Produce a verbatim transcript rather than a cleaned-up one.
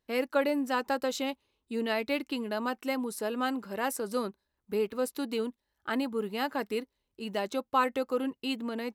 हेर कडेन जाता तशें युनायटेड किंगडमांतले मुसलमान घरां सजोवन, भेटवस्तू दिवन आनी भुरग्यां खातीर ईदाच्यो पार्ट्यो करून ईद मनयतात.